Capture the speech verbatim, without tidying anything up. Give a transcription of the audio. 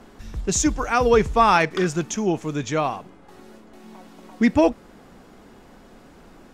The Super Alloy five is the tool for the job. We poke